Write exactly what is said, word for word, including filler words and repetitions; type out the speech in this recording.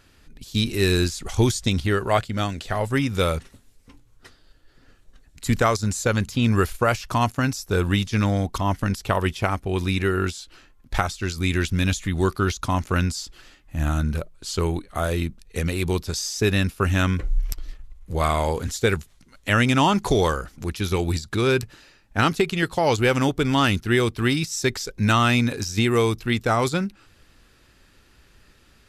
he is hosting here at Rocky Mountain Calvary the two thousand seventeen Refresh Conference, the regional conference, Calvary Chapel leaders, pastors, leaders, ministry workers conference. And so I am able to sit in for him while instead of airing an encore, which is always good. And I'm taking your calls. We have an open line, three oh three, six nine zero, three thousand.